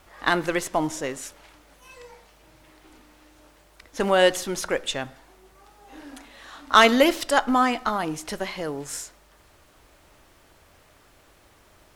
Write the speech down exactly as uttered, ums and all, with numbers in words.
and the responses. Some words from Scripture. I lift up my eyes to the hills.